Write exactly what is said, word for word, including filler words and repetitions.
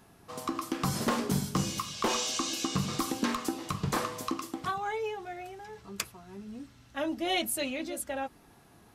How are you, Marina? I'm fine, and you? I'm good. So you just got off